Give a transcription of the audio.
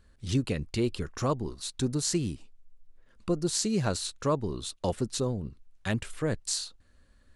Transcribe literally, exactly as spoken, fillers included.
You can take your troubles to the sea, but the sea has troubles of its own and frets.